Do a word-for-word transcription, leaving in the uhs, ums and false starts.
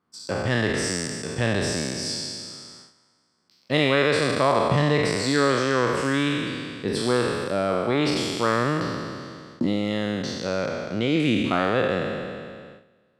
appendix, appendices. Anyway, this one's called Appendix zero zero three. It's with a waist friend and a Navy pilot.